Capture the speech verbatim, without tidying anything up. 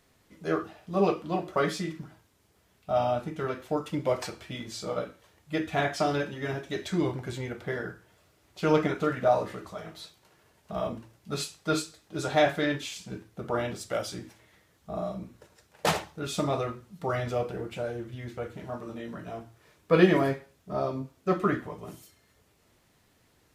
they're a little, little pricey. Uh, I think they're like fourteen bucks a piece. So I get tax on it, and you're going to have to get two of them because you need a pair. So you're looking at thirty dollars for clamps. Um, this this is a half inch. The brand is Spessy. Um, there's some other brands out there which I've used, but I can't remember the name right now. But anyway, um, they're pretty equivalent.